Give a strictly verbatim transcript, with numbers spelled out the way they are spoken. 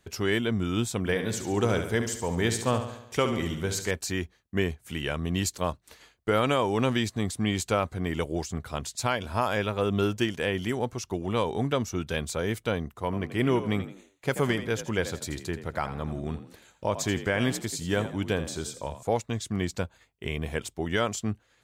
aktuelle møde, som landets otteoghalvfems borgmestre klokken elleve skal til med flere ministre. Børne- og undervisningsminister Pernille Rosenkrantz-Theil har allerede meddelt, at elever på skoler og ungdomsuddannelser efter en kommende genåbning kan forvente at skulle lade sig teste et par gange om ugen. Og til Berlingske siger uddannelses- og forskningsminister Ane Halsboe-Jørgensen,